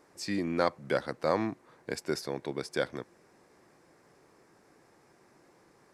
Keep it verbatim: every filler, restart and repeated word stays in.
НАП бяха там, естествено то без тях не